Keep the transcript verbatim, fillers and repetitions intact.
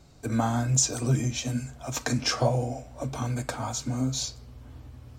The mind's illusion of control upon the cosmos